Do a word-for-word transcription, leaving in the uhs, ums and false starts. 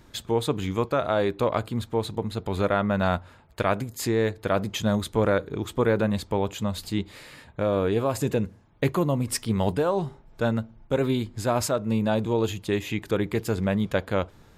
spôsob života aj to, akým spôsobom sa pozeráme na tradície, tradičné usporiadanie spoločnosti, je vlastne ten ekonomický model, ten prvý zásadný, najdôležitejší, ktorý keď sa zmení, tak